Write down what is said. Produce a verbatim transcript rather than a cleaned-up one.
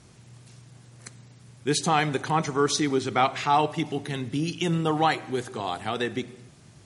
This time the controversy was about how people can be in the right with God, how they be,